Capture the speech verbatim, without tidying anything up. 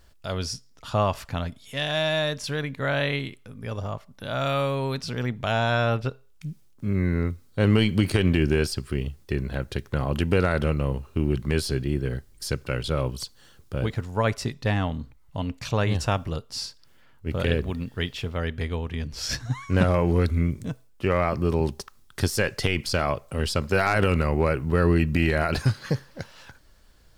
I was half kind of, yeah, it's really great. And the other half, no, it's really bad. Mm. And we, we couldn't do this if we didn't have technology, but I don't know who would miss it either, except ourselves. But we could write it down on clay yeah. tablets, we but could. It wouldn't reach a very big audience. No, it wouldn't. Throw out little cassette tapes out or something. I don't know what where we'd be at.